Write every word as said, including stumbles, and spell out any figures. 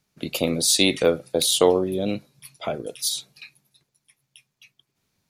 It became a seat of Isaurian pirates.